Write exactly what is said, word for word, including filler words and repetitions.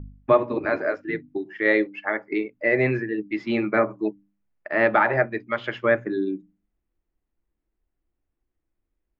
برضه نقزقز لب وشاي ومش عارف ايه، آه، ننزل البسين برضه. آه بعدها بنتمشى شويه في ال...